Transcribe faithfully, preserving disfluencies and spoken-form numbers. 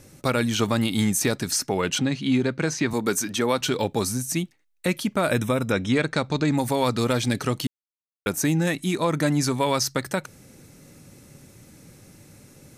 paraliżowanie inicjatyw społecznych i represje wobec działaczy opozycji, ekipa Edwarda Gierka podejmowała doraźne kroki operacyjne i organizowała spektakle